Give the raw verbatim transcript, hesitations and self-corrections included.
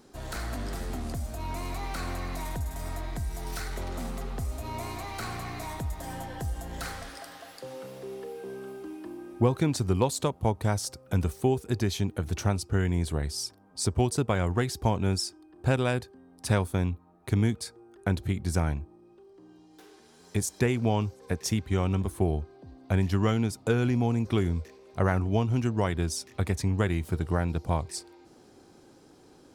Welcome to the Lost Stop podcast and the fourth edition of the Trans-Pyrenees race, supported by our race partners, Pedaled, Tailfin, Komoot and Peak Design. It's day one at T P R number four, and in Girona's early morning gloom, around one hundred riders are getting ready for the grand départ.